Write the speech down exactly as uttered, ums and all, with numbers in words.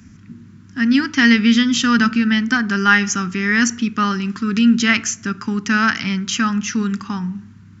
A new television show documented the lives of various people including Jacques De Coutre and Cheong Choong Kong.